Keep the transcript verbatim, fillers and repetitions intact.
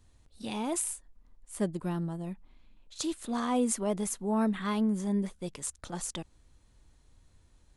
"Yes," said the grandmother. "She flies where the swarm hangs in the thickest cluster."